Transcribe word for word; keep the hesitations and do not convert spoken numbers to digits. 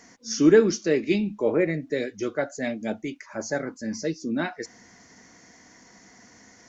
Zure usteekin koherente jokatzeagatik haserretzen zaizuna ez da.